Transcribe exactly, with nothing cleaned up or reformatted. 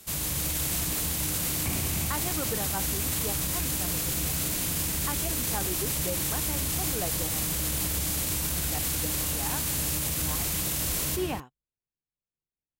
Ada beberapa fungsi yang harus kamu perhatikan agar bisa lulus dari materi pembelajaran. Jika sudah siap, siap.